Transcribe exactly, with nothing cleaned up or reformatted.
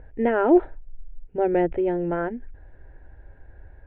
"Now," murmured the young man.